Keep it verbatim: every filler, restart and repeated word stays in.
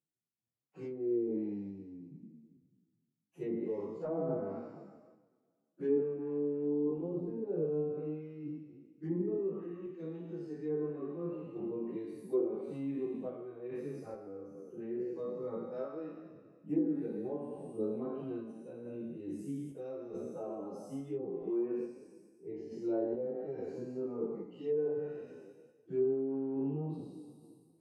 que, que Cortana, pero no sé, la verdad, mi primero técnicamente sería lo más lógico, porque, bueno, sí he ido un par de veces a las tres, cuatro de la tarde, y es hermoso, las máquinas están limpiecitas, está vacío, puedes explayarte haciendo lo que quieras, pero no sé.